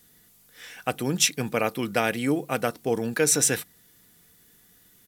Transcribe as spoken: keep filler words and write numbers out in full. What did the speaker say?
Atunci împăratul Dariu a dat poruncă să se